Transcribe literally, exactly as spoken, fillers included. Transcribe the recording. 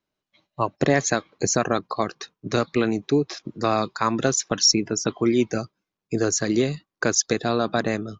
El préssec és el record de plenitud de cambres farcides de collita i de celler que espera la verema.